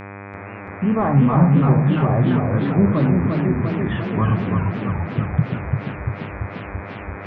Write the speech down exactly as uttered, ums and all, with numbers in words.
Lieber ein magischer Schwein als uferliches Schiff.